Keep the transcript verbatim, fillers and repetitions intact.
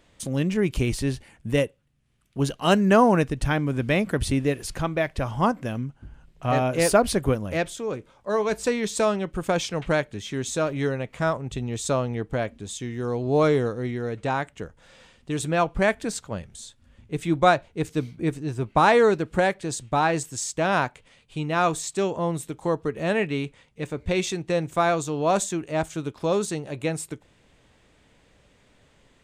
injury cases that was unknown at the time of the bankruptcy that has come back to haunt them uh, ab- subsequently. Absolutely. Or let's say you're selling a professional practice. You're sell- you're an accountant and you're selling your practice, or you're a lawyer, or you're a doctor. There's malpractice claims. If you buy, if the if the buyer of the practice buys the stock, he now still owns the corporate entity. If a patient then files a lawsuit after the closing against the